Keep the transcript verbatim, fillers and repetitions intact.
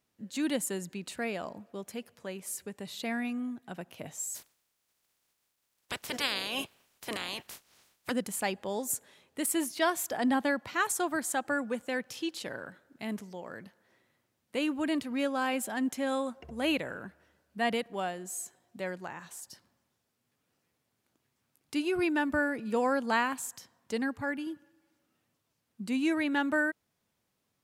Judas's betrayal will take place with the sharing of a kiss. But today, tonight, for the disciples, this is just another Passover supper with their teacher and Lord. They wouldn't realize until later that it was their last. Do you remember your last dinner party? Do you remember